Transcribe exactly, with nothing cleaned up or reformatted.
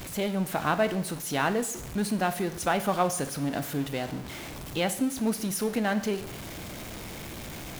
Ministerium für Arbeit und Soziales müssen dafür zwei Voraussetzungen erfüllt werden. Erstens muss die sogenannte